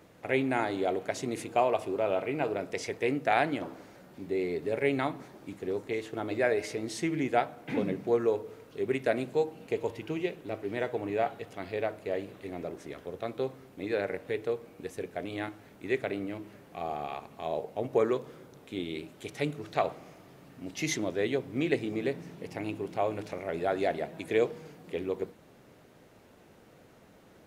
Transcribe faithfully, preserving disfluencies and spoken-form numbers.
reina y a lo que ha significado la figura de la reina durante setenta años de, de reinado, y creo que es una medida de sensibilidad con el pueblo eh, británico, que constituye la primera comunidad extranjera que hay en Andalucía. Por lo tanto, medida de respeto, de cercanía y de cariño a, a, a un pueblo que, que está incrustado. Muchísimos de ellos, miles y miles, están incrustados en nuestra realidad diaria, y creo que es lo que